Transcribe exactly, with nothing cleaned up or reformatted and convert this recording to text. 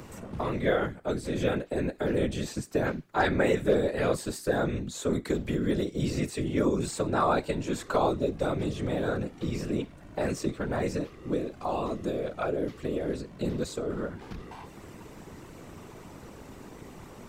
hunger, oxygen, and energy system. I made the health system so it could be really easy to use, so now I can just call the damage melon easily and synchronize it with all the other players in the server.